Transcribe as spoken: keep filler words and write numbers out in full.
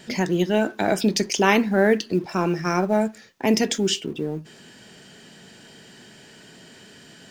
Karriere eröffnete Klein Hurd in Palm Harbor ein Tattoo-Studio.